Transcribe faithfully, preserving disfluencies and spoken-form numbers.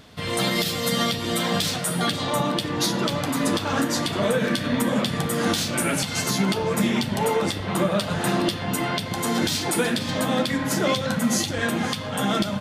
Wenn morgen Sonne